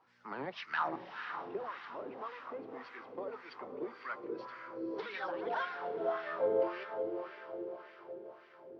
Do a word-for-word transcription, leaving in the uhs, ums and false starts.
Marshmallow. Marshmallow Christmas is part of this complete breakfast.